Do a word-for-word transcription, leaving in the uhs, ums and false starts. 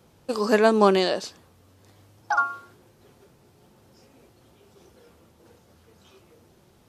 Hay que coger las monedas.